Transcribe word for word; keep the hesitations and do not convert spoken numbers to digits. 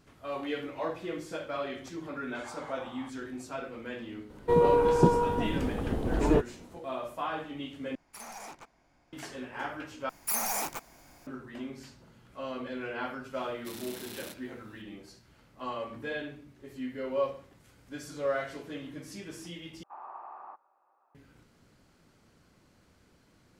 Uh, we have an R P M set value of two hundred, and that's set by the user inside of a menu. Um, this is the data menu. There's, there's uh, five unique menus, an average value of one hundred readings, um, and an average value of voltage at three hundred readings. Um, then, if you go up, this is our actual thing. You can see the C V T.